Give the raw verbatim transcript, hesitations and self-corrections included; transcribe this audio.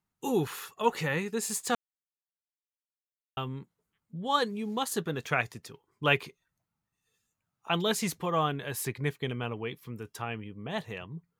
Oof. Okay, this is tough. Um, one, you must have been attracted to him. Like, unless he's put on a significant amount of weight from the time you met him.